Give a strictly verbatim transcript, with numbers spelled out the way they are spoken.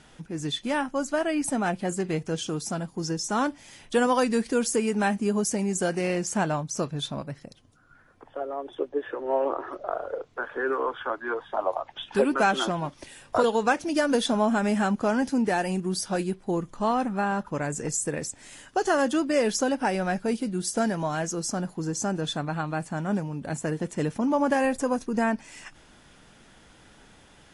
پزشکی اهواز و رئیس مرکز بهداشت استان خوزستان جناب آقای دکتر سید مهدی حسینی زاده. سلام، صبح شما بخیر. سلام، صبح شما بخیر و شادی و سلامت. درود بر شما. خدا قوت میگم به شما همه همکارانتون در این روزهای پرکار و پر از استرس. با توجه به ارسال پیامک‌هایی که دوستان ما از استان خوزستان داشتن و هموطنانمون از طریق تلفن با ما در ارتباط بودن،